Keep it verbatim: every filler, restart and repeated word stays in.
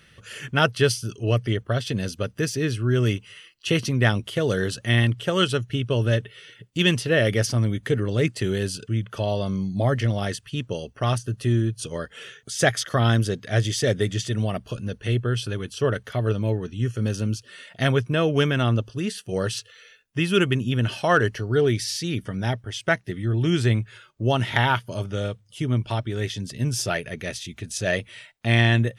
not just what the oppression is, but this is really chasing down killers and killers of people that even today, I guess something we could relate to is we'd call them marginalized people, prostitutes or sex crimes that, as you said, they just didn't want to put in the paper. So they would sort of cover them over with euphemisms. And with no women on the police force, these would have been even harder to really see from that perspective. You're losing one half of the human population's insight, I guess you could say. And